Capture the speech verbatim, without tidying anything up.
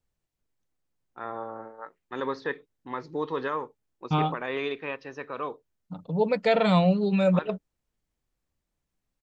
आ, मतलब उससे मजबूत हो जाओ, उसकी हाँ, पढ़ाई लिखाई अच्छे से करो। वो मैं कर रहा हूँ, वो मैं और मतलब